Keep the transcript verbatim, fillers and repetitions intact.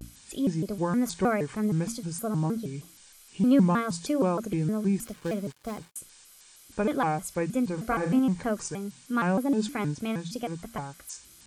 It's easy to learn the story from the mischievous little monkey. He knew Miles too well to be in the least afraid of his pets. But at last, by dint of bribing and coaxing, Miles and his friends managed to get at the facts.